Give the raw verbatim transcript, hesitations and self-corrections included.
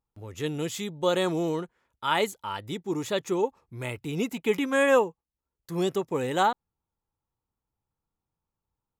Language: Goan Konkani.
म्हजें नशीब बरें म्हूण आयज "आदिपुरुषा"च्यो मॅटिनी तिकेटी मेळ्ळ्यो. तुवें तो पळयला?